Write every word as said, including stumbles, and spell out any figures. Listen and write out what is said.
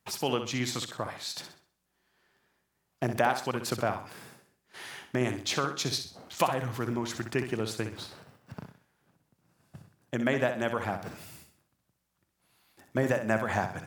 It's full of Jesus Christ. And that's what it's about. Man, churches fight over the most ridiculous things. And may that never happen. May that never happen.